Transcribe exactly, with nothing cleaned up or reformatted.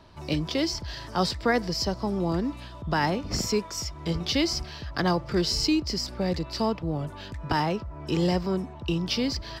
inches. I'll spread the second one by six inches, and I'll proceed to spread the third one by eleven inches,